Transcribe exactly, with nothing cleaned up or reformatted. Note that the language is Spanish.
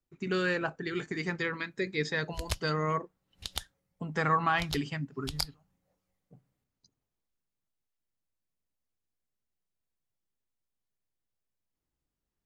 estilo de las películas que dije anteriormente, que sea como un terror, un terror más inteligente, por así decirlo.